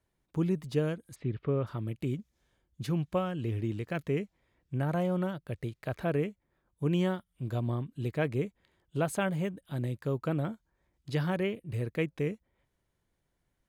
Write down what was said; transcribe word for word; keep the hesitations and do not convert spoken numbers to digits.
ᱯᱩᱞᱤᱛᱡᱟᱨ ᱥᱤᱨᱯᱟᱹ ᱦᱟᱢᱮᱴᱤᱡ ᱡᱷᱩᱢᱯᱟᱹ ᱞᱟᱦᱤᱲᱤ ᱞᱮᱠᱟᱛᱮ ᱱᱟᱨᱟᱭᱚᱱᱟᱜ ᱠᱟᱹᱴᱤᱡ ᱠᱟᱛᱷᱟᱨᱮ ᱩᱱᱤᱭᱟᱜ ᱜᱟᱢᱟᱢ ᱞᱮᱠᱟᱜᱮ ᱞᱟᱥᱟᱬᱦᱮᱫ ᱟᱹᱱᱟᱹᱭᱠᱟᱹᱣ ᱠᱟᱱᱟ, ᱡᱟᱦᱟᱸᱨᱮ ᱰᱷᱮᱨᱠᱟᱭᱛᱮ